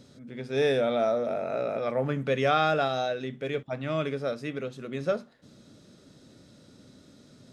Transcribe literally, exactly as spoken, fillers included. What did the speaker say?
yo qué sé, a la, a la Roma imperial, al Imperio español y cosas así, pero si lo piensas,